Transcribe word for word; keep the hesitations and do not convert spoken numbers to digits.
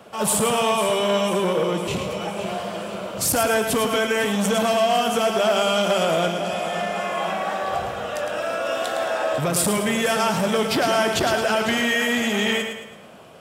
سوک سر تو به نیزه ها زدن و صبی اهلو که کلبی